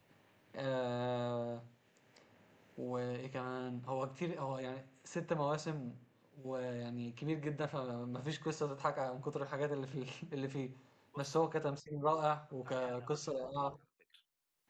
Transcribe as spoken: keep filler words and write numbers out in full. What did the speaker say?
آه وايه كمان، هو كتير، هو يعني ست مواسم ويعني كبير جدا، فمفيش قصة تضحك من كتر الحاجات اللي فيه اللي فيه. بس بص هو كتمثيل رائع، هي وكقصة حلوة رائعة. جدا على فكرة.